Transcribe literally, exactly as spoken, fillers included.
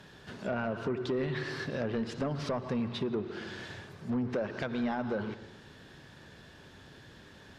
ah, porque a gente não só tem tido muita caminhada